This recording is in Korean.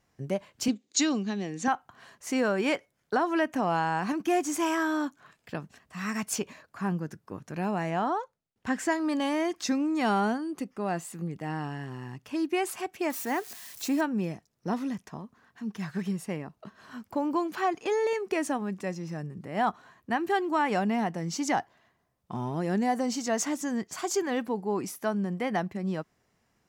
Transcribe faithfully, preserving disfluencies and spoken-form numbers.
근데 집중하면서 수요일 러브레터와 함께 해주세요. 그럼 다 같이 광고 듣고 돌아와요. 박상민의 중년 듣고 왔습니다. 케이비에스 해피 에프엠 주현미의 러브레터 함께하고 계세요. 공공팔일님께서 문자 주셨는데요. 남편과 연애하던 시절 어, 연애하던 시절 사진, 사진을 보고 있었는데 남편이 옆